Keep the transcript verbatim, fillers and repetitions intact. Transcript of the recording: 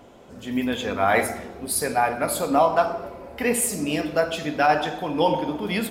de Minas Gerais no cenário nacional da crescimento da atividade econômica do turismo.